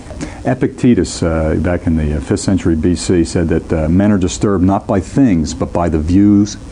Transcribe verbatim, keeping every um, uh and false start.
Epictetus, uh, back in the fifth century B C, said that uh, men are disturbed not by things, but by the views